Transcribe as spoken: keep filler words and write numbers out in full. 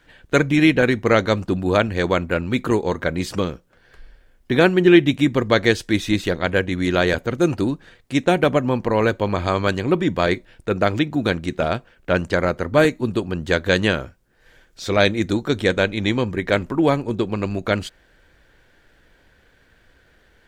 terdiri dari beragam tumbuhan, hewan, dan mikroorganisme. Dengan menyelidiki berbagai spesies yang ada di wilayah tertentu, kita dapat memperoleh pemahaman yang lebih baik tentang lingkungan kita dan cara terbaik untuk menjaganya. Selain itu, kegiatan ini memberikan peluang untuk menemukan